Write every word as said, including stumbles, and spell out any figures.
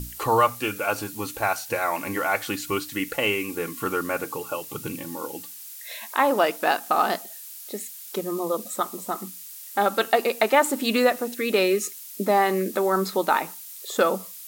corrupted as it was passed down, and you're actually supposed to be paying them for their medical help with an emerald. I like that thought. Just give them a little something, something. Uh, but I, I guess if you do that for three days, then the worms will die. So